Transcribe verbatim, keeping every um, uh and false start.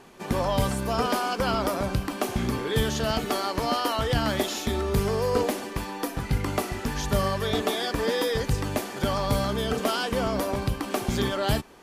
Господа, лишь одного я ищу, чтобы не быть в доме вдвоем, взирать